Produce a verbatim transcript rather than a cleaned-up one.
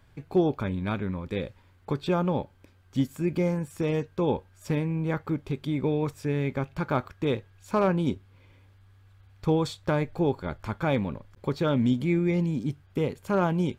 効果になるので、こちらの実現性と戦略適合性が高くて、さらに投資対効果が高いもの。こちらは右上に行って、さらに